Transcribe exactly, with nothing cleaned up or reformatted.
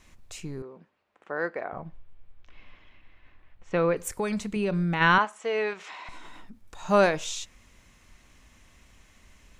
to Virgo. So it's going to be a massive push